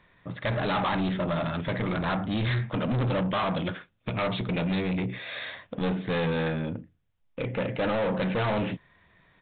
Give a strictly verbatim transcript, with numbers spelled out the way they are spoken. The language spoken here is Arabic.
بس كانت العاب عنيفه بقى. انا فاكر الالعاب دي كنا بنضرب بعض ولا ما اعرفش كنا بنعمل ايه. بس آه، ك- كان اه كان فيها عنف.